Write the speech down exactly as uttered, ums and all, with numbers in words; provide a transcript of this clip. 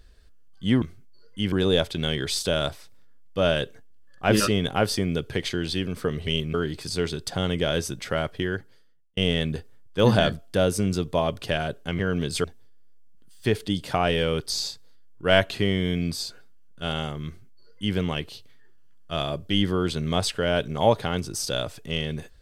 you you really have to know your stuff. But I've yeah. seen I've seen the pictures even from here, because there's a ton of guys that trap here, and they'll mm-hmm. have dozens of bobcat. I'm here in Missouri, fifty coyotes, raccoons, um, even like uh, beavers and muskrat and all kinds of stuff. And